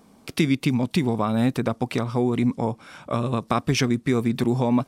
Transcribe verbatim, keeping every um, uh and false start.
aktivity motivované, teda pokiaľ hovorím o pápežovi Piovi druhom,